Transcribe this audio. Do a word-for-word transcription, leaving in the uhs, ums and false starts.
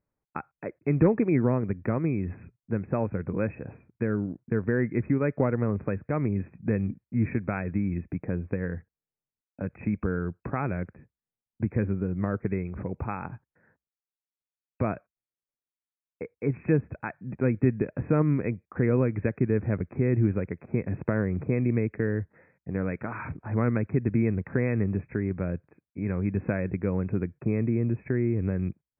I, I, and don't get me wrong, the gummies themselves are delicious. They're they're very. If you like watermelon slice gummies, then you should buy these because they're a cheaper product because of the marketing faux pas. But it's just I, like, did some Crayola executive have a kid who's like a can, aspiring candy maker, and they're like, ah, I wanted my kid to be in the crayon industry, but you know he decided to go into the candy industry, and then